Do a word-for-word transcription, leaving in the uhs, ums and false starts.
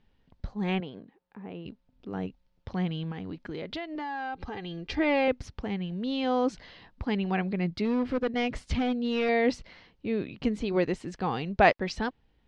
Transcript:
planning. I like planning my weekly agenda, planning trips, planning meals, planning what I'm going to do for the next ten years. You, you can see where this is going. But for some,